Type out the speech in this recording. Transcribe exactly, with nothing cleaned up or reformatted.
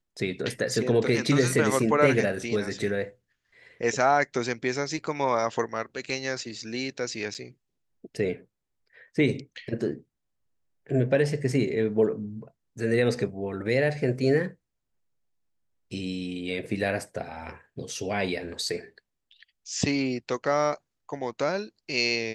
Sí, todo está- es como ¿cierto? que Chile Entonces se mejor por desintegra después Argentina, de sí. Chiloé. Exacto, se empieza así como a formar pequeñas islitas y así. Sí, sí. Entonces, me parece que sí. eh, vol- tendríamos que volver a Argentina y enfilar hasta Ushuaia, no sé. Sí, toca como tal.